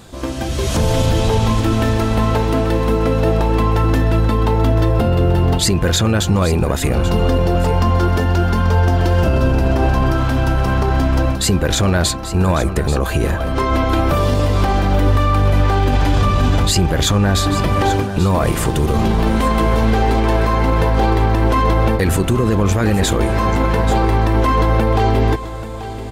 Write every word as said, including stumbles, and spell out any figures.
Sin personas no hay innovación. Sin personas no hay tecnología. Sin personas no hay futuro. El futuro de Volkswagen es hoy.